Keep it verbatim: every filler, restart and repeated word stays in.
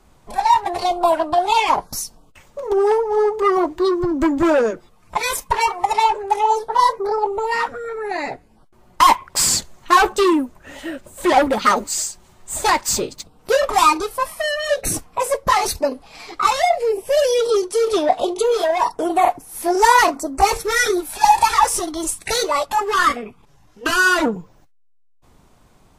X. How do you float a house? That's it. You grounded for four weeks as a punishment. I don't really do you enjoy you in the flood. That's why you float the house and you stay like the water. No!